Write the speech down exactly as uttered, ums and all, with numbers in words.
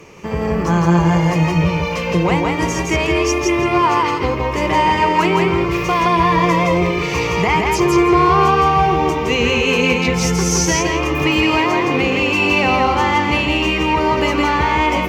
When the stage is through, I hope that I will find that tomorrow will be just the same for you and me. All I need will be mine if